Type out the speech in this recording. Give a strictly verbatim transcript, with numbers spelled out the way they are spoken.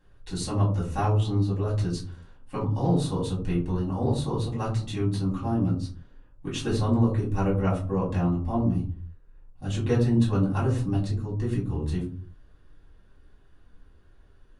to sum up the thousands of letters from all sorts of people in all sorts of latitudes and climates, which this unlucky paragraph brought down upon me, I should get into an arithmetical difficulty.